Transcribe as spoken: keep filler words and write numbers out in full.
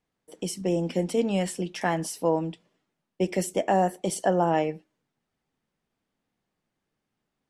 is being continuously transformed because the earth is alive.